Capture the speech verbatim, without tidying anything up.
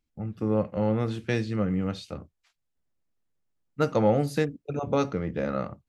本当だ。あ、同じページ今見ました。なんかまあ温泉テーマパークみたいな